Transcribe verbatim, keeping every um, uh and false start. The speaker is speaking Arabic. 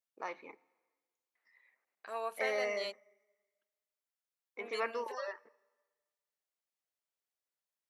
لايف يعني. هو فعلا آه، يعني انت برضو